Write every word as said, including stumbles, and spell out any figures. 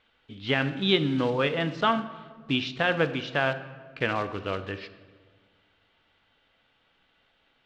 جمعی نوع انسان بیشتر و بیشتر کنار گذارده شد.